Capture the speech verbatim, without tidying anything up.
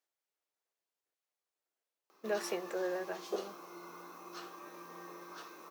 Lo siento de verdad.